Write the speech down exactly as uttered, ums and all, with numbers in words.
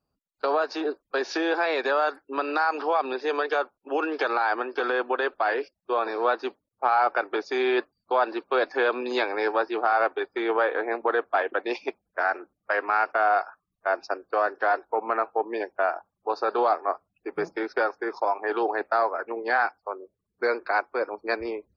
ก็ว่าสิไปซื้อให้แต่ว่ามันน้ำท่วมจังซี่มันก็วุ่นกันหลายมันก็เลยบ่ได้ไปช่วงนี้ว่าสิพากันไปซื้อก่อนสิเปิดเทอมอีหยังนี่ว่าสิพากันไปซื้อไว้แฮงบ่ได้ไปบัดนี้การไปมาก็การสัญจรการคมนาคมอีหยังก็บ่สะดวกเนาะสิไปซื้อเครื่องซื้อของให้ลูกให้เต้าก็ยุ่งยากตอนนี้เรื่องการเปิดโรงเรียนนี่